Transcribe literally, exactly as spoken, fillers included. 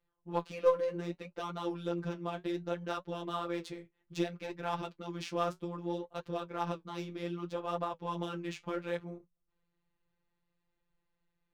વકીલોને નૈતિકતાના ઉલ્લંઘન માટે દંડ આપવામાં આવે છે, જેમ કે ગ્રાહકનો વિશ્વાસ તોડવો અથવા ગ્રાહકના ઈમેલનો જવાબ આપવામાં નિષ્ફળ રહેવું.